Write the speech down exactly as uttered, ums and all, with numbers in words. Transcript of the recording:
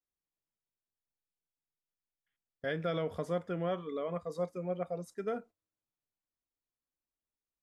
يعني انت لو خسرت مرة، لو انا خسرت مرة خلاص كده.